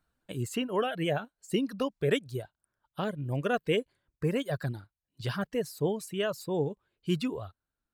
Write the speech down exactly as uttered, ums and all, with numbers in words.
ᱤᱥᱤᱱ ᱚᱲᱟᱜ ᱨᱮᱭᱟᱜ ᱥᱤᱝᱠ ᱫᱚ ᱯᱮᱨᱮᱡ ᱜᱮᱭᱟ ᱟᱨ ᱱᱚᱝᱨᱟ ᱛᱮ ᱯᱮᱨᱮᱡ ᱟᱠᱟᱱᱟ ᱡᱟᱦᱟᱸᱛᱮ ᱥᱚ ᱥᱮᱭᱟ ᱥᱚ ᱦᱤᱡᱩᱜᱼᱟ ᱾